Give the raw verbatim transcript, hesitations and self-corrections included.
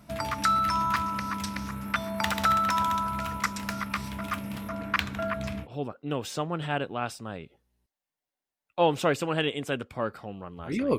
Hold on. No, someone had it last night. Oh, I'm sorry. Someone had it inside the park home run last night. Are you night.